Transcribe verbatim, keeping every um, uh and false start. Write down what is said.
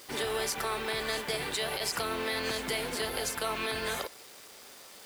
Danger is coming, a danger is coming, a danger is coming.